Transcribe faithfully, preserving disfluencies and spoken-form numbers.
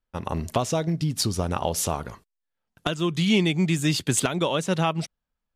an. Was sagen die zu seiner Aussage? Also diejenigen, die sich bislang geäußert haben,